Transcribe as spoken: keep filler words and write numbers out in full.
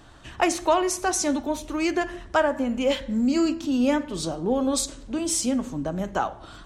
A escola está sendo construída para atender mil e quinhentos alunos do ensino fundamental.